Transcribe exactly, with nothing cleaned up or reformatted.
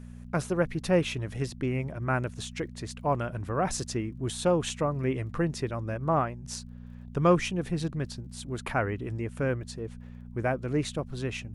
as the reputation of his being a man of the strictest honour and veracity was so strongly imprinted on their minds, the motion of his admittance was carried in the affirmative without the least opposition,